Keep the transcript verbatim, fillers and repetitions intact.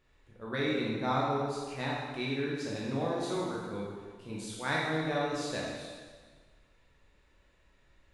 Arrayed in goggles, cap, gaiters, and enormous overcoat, came swaggering down the steps.